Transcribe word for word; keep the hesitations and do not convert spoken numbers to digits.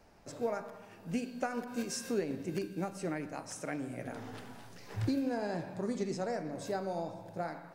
Scuola di tanti studenti di nazionalità straniera. In provincia di Salerno siamo tra